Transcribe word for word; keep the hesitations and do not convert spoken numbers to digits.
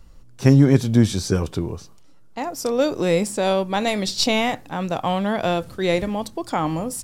Can you introduce yourself to us? Absolutely. So my name is Chant. I'm the owner of Creative Multiple Commas.